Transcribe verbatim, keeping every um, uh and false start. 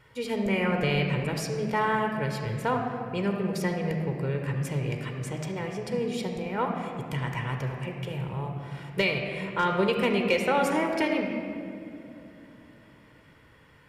주셨네요. 네, 반갑습니다. 그러시면서 민호기 목사님의 곡을 감사 위에 감사 찬양을 신청해 주셨네요. 이따가 나가도록 할게요. 네, 아, 모니카님께서 사역자님